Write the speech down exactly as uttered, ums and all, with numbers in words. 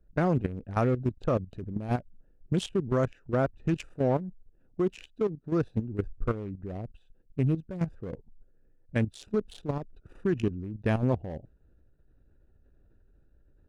Bounding out of the tub to the mat, Mister Brush wrapped his form, which still glistened with pearly drops, in his bathrobe, and slip-slopped frigidly down the hall.